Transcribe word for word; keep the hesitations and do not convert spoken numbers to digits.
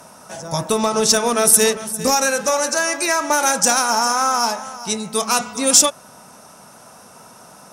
কত মানুষ এমন আছে ঘরের দরজায় গিয়া মারা যায় কিন্তু আত্মীয়